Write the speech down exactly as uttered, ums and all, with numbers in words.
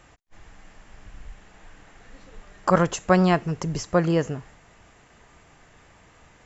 короче понятно ты бесполезна